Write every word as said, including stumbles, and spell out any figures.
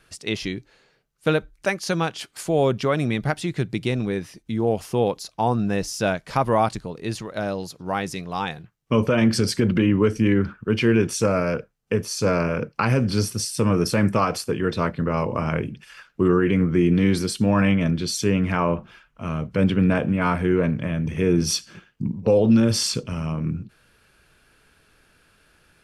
issue. Philip, thanks so much for joining me. And perhaps you could begin with your thoughts on this uh, cover article, Israel's Rising Lion. Well, thanks. It's good to be with you, Richard. It's uh, it's uh, I had just the, some of the same thoughts that you were talking about. Uh, we were reading the news this morning and just seeing how uh, Benjamin Netanyahu and and his boldness, um,